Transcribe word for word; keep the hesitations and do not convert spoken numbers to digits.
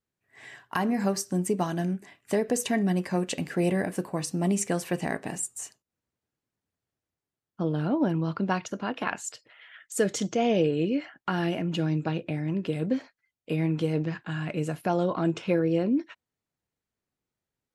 I'm your host, Lindsay Bonham, therapist turned money coach and creator of the course Money Skills for Therapists. Hello, and welcome back to the podcast. So today I am joined by Erin Gibb. Erin Gibb uh, is a fellow Ontarian.